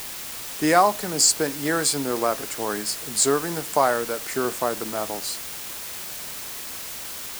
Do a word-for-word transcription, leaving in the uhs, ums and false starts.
The alchemists spent years in their laboratories observing the fire that purified the metals.